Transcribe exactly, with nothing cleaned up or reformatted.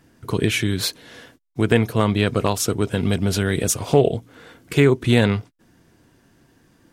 issues within Columbia, but also within Mid-Missouri as a whole. K O P N